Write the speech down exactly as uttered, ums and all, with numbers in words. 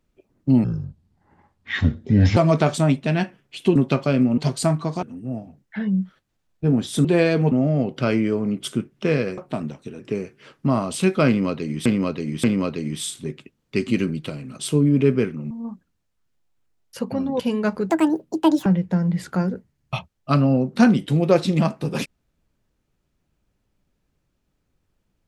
うん。出向者がたくさんいてね、人の高いものたくさんかかるのも、はい。でも質でものを大量に作ってあったんだけれど、まあ世界にまで輸出、にまで輸出、にまで輸出でき、できるみたいな、そういうレベルのもあ、そこののなんで、見学とかに行ったりされたんですか？あ、あの、単に友達に会っただけ。